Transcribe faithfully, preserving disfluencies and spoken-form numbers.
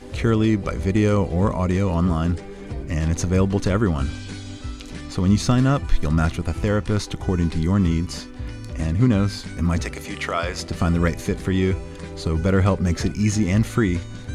securely by video or audio online, and it's available to everyone. So when you sign up, you'll match with a therapist according to your needs, and who knows, it might take a few tries to find the right fit for you, so BetterHelp makes it easy and free